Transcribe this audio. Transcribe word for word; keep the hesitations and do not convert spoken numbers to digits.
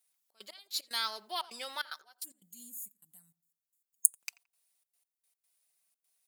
Kwadwo na ɔbɔɔ nnwom a wɔato no din Sikadam.